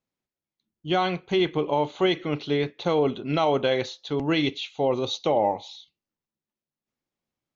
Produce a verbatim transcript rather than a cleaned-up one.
Young people are frequently told nowadays to reach for the stars.